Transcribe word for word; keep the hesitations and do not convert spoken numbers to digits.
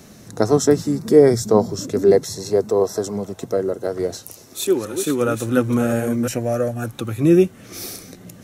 καθώς έχει και στόχους και βλέψεις για το θεσμό του Κυπέλλου Αρκαδίας. Σίγουρα, σίγουρα το βλέπουμε με σοβαρό μάτι το παιχνίδι.